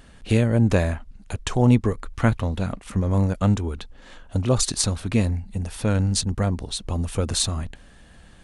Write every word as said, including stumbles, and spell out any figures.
Here and there a tawny brook prattled out from among the underwood, and lost itself again in the ferns and brambles upon the further side.